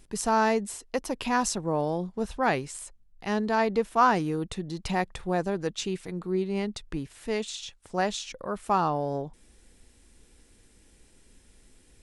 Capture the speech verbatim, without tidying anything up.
Besides, it's a casserole with rice, and I defy you to detect whether the chief ingredient be fish, flesh, or fowl.